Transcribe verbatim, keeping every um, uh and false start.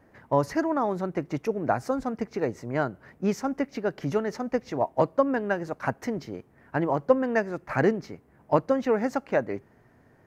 어, 새로 나온 선택지, 조금 낯선 선택지가 있으면 이 선택지가 기존의 선택지와 어떤 맥락에서 같은지 아니면 어떤 맥락에서 다른지 어떤 식으로 해석해야 될지